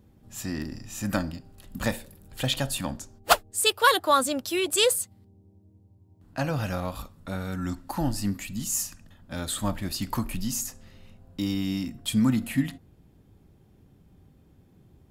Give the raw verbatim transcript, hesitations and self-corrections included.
C'est dingue. Bref, flashcard suivante. C'est quoi le coenzyme Q dix? Alors alors, euh, le coenzyme Q dix, euh, souvent appelé aussi co Q dix, est une molécule